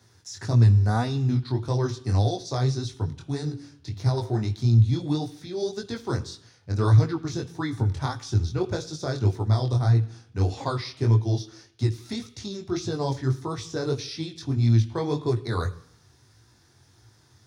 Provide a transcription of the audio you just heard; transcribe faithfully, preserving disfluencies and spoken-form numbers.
It's come in nine neutral colors in all sizes from twin to California King. You will feel the difference. And they're one hundred percent free from toxins, no pesticides, no formaldehyde, no harsh chemicals. Get fifteen percent off your first set of sheets when you use promo code ERIC.